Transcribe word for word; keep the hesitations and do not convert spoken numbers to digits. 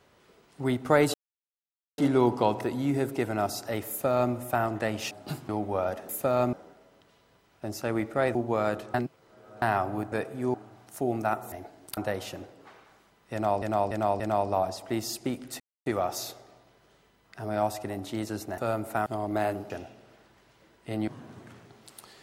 We praise you, Lord God, that you have given us a firm foundation, your word, firm. And so we pray the word, and now would that you form that foundation in our in our in our in our lives. Please speak to, to us, and we ask it in Jesus' name. Firm foundation. Amen. In your